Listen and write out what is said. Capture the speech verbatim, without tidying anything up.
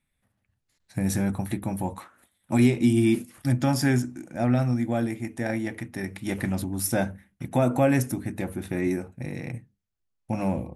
Se, se me complica un poco. Oye, y entonces, hablando de igual de G T A, ya que te, ya que nos gusta, ¿cuál, cuál es tu G T A preferido? Eh, uno,